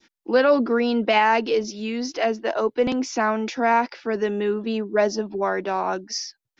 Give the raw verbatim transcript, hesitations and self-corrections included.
"Little Green Bag" is used as the opening soundtrack for the movie "Reservoir Dogs".